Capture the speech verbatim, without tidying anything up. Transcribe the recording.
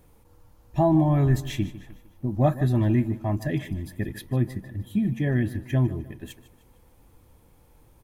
Palm oil is cheap, but workers on illegal plantations get exploited and huge areas of jungle get destroyed.